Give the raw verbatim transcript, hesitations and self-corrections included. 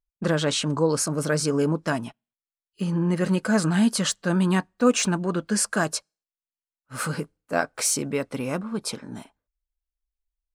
— дрожащим голосом возразила ему Таня. «И наверняка знаете, что меня точно будут искать». «Вы так к себе требовательны».